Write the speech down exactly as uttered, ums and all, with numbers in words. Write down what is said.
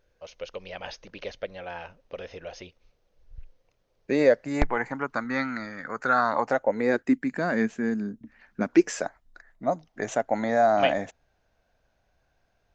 pues comida más típica española, por decirlo así. Sí, aquí, por ejemplo, también eh, otra, otra comida típica es el, la pizza, ¿no? Esa Hombre, comida